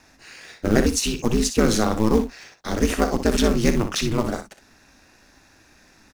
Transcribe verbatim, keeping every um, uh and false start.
Levicí odjistil závoru a rychle otevřel jedno křídlo vrat.